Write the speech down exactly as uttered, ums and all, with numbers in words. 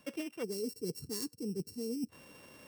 Looking for ways to attract and retain